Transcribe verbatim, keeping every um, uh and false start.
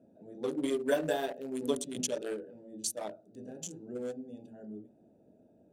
And we looked, we had read that, and we looked at each other, and we just thought, did that just ruin the entire movie?